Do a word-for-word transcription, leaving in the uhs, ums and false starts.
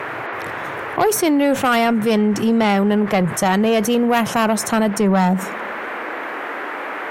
Oes unrhyw rhai am fynd i mewn yn gyntaf, neu ydy'n well aros tan y diwedd?